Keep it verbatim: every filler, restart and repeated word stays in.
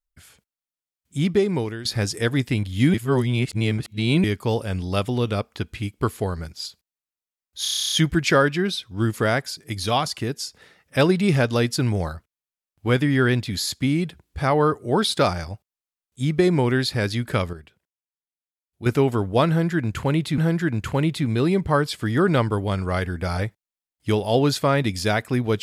eBay Motors has everything you need in the vehicle and level it up to peak performance. Superchargers, roof racks, exhaust kits, L E D headlights, and more. Whether you're into speed, power, or style, eBay Motors has you covered. With over one hundred twenty-two million parts for your number one ride or die, you'll always find exactly what